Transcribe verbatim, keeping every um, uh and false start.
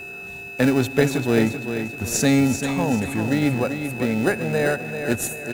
And it was basically the same tone. If you read what's being written there, it's